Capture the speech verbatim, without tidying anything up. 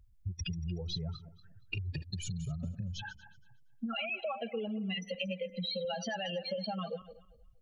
pitkin vuosia kehitetty suuntaan oikein sävel? No ei tuota kyllä mun mielestä kehitetty sillä sävellyksen sanotusti.